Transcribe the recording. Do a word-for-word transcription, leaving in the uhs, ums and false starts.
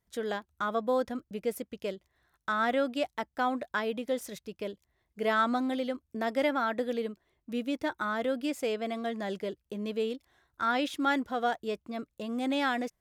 ച്ചുള്ള അവബോധം വികസിപ്പിക്കൽ, ആരോഗ്യ അക്കൗണ്ട് ഐഡികൾ സൃഷ്ടിക്കൽ, ഗ്രാമങ്ങളിലും നഗരവാർഡുകളിലും വിവിധ ആരോഗ്യ സേവനങ്ങൾ നൽകൽ എന്നിവയിൽ ആയുഷ്മാൻ ഭവ യജ്ഞം എങ്ങനെയാണ്